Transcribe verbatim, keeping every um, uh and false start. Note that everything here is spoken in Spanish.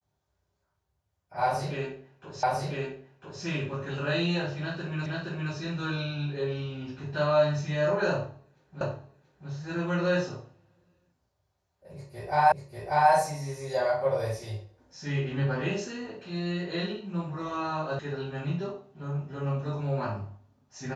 Ah, sí, Eh, pues, ah, sí. eh, sí, porque el rey al final terminó, final terminó siendo el, el que estaba en silla de ruedas. No, no sé si recuerda eso. El que, ah, el que, ah, sí, sí, sí, ya me acordé, sí. Sí, y me parece que él nombró a, a que era el nenito, lo, lo nombró como humano. Si